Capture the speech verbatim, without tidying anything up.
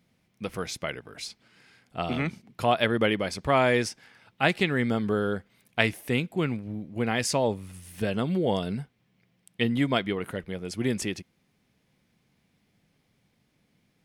the first Spider-Verse. Um, mm-hmm. Caught everybody by surprise. I can remember, I think when when I saw Venom one, and you might be able to correct me on this, we didn't see it together.